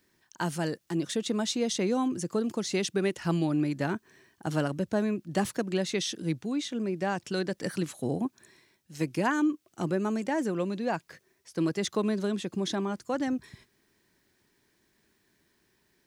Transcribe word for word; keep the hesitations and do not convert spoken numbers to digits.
אבל אני חושבת שמה שיש היום, זה קודם כל שיש באמת המון מידע, אבל הרבה פעמים, דווקא בגלל שיש ריבוי של מידע, את לא יודעת איך לבחור, וגם הרבה מהמידע הזה הוא לא מדויק. זאת אומרת, יש כל מיני דברים שכמו שאמרת קודם,